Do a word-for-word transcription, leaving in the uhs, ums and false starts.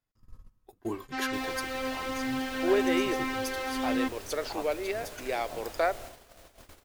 puede ir a demostrar su valía y a aportar